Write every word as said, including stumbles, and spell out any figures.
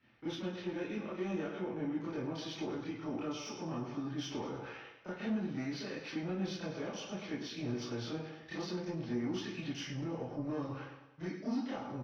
Hvis man klikker ind, og det har jeg gjort nemlig på danmarkshistorien punktum d k, der er super mange fede historier, der kan man læse, at kvindernes erhvervsfrekvens i halvtredserne, det var simpelthen den laveste i det tyvende århundrede. Ved udgangen